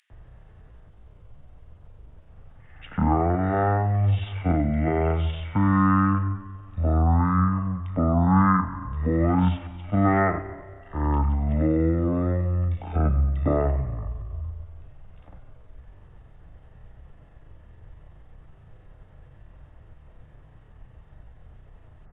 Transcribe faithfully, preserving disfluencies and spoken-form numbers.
John's Philosophy Marine Parade Boys Club and Lorong Kembang.